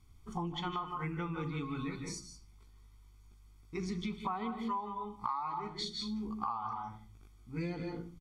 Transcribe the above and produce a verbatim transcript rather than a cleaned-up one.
function of random variable x is defined from Rx to R, where